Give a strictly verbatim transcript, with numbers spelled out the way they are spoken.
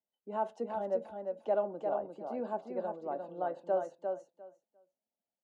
You have to you kind have of kind of get on with get life. On with you life. do have to you get on with life, and life does does